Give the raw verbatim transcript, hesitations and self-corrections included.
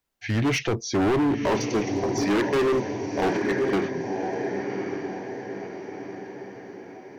Viele Stationen aus den Spaziergängen aufgegriffen.